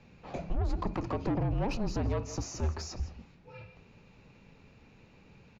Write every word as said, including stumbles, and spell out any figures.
Музыка, под которую можно заняться сексом.